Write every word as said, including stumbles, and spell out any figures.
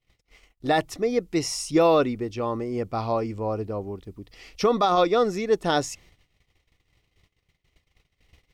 لطمه بسیاری به جامعه بهایی وارد آورده بود، چون بهایان زیر تأثیر